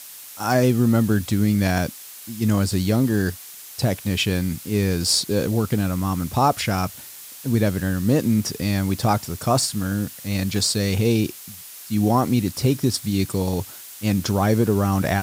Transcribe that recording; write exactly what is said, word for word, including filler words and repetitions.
I remember doing that, you know, as a younger technician, is uh, working at a mom and pop shop. We'd have an intermittent and we talk to the customer and just say, hey, do you want me to take this vehicle and drive it around